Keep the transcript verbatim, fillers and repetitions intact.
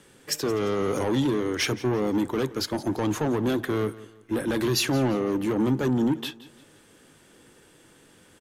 Euh, alors oui, euh, chapeau à mes collègues, parce qu'encore une fois, on voit bien que l'agression euh, dure même pas une minute.